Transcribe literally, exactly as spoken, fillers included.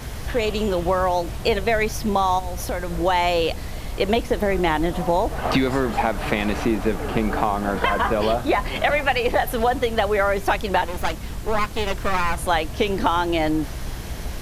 creating the world in a very small sort of way. It makes it very manageable. Do you ever have fantasies of King Kong or Godzilla? Yeah, everybody, that's the one thing that we're always talking about is like walking across like King Kong and